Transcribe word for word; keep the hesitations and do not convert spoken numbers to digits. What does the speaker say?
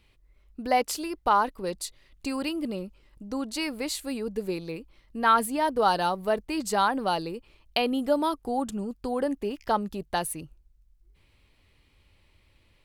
Bletchley park ਵਿੱਚ, Turing ਨੇ ਦੂਜੇ ਵਿਸ਼ਵ ਯੁੱਧ ਵੇਲੇ ਨਾਜ਼ੀਆਂ ਦੁਆਰਾ ਵਰਤੇ ਜਾਣ ਵਾਲੇ ਐਨੀਗਮਾ ਕੋਡ ਨੂੰ ਤੋੜਨ 'ਤੇ ਕੰਮ ਕੀਤਾ ਸੀ।